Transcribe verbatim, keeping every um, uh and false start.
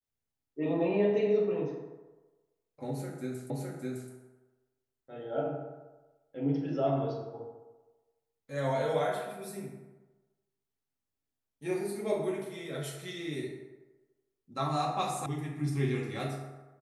Ele nem ia ter isso, Príncipe, Com certeza, com certeza. tá ligado? É muito bizarro mesmo, pô. É, eu, eu acho que, tipo assim, e eu fiz aquele bagulho que acho que dá uma passada muito pro estrangeiro, tá ligado?